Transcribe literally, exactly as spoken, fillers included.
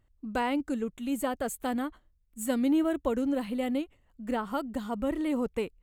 Bank लुटली जात असताना जमिनीवर पडून राहिल्याने ग्राहक घाबरले होते.